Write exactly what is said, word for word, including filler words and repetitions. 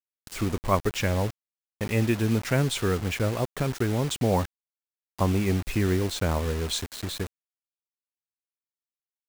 through the proper channel, and ended in the transfer of Michelle upcountry once more on the imperial salary of sixty-six.